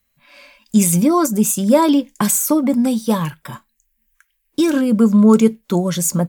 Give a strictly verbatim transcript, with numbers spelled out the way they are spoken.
И звезды сияли особенно ярко. И рыбы в море тоже смотрели